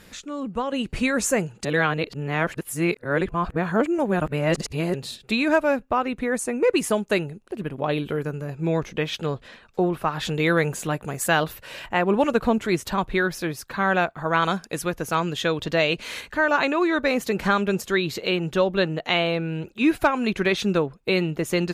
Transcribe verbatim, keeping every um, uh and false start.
National body piercing. Do you have a body piercing? Maybe something a little bit wilder than the more traditional old-fashioned earrings like myself. Uh, well, one of the country's top piercers, Carla Harana, is with us on the show today. Carla, I know you're based in Camden Street in Dublin. Um, you family tradition, though, in this industry.